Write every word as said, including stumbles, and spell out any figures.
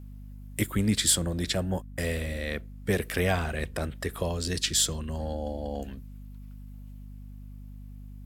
e quindi ci sono, diciamo, eh, per creare tante cose ci sono